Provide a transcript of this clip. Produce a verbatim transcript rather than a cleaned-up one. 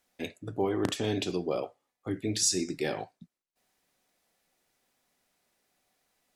The boy returned to the well, hoping to see the girl.